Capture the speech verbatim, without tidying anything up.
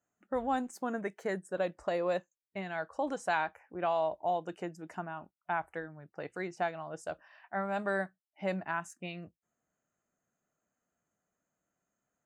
For once, one of the kids that I'd play with in our cul-de-sac, we'd all, all the kids would come out after and we'd play freeze tag and all this stuff. I remember him asking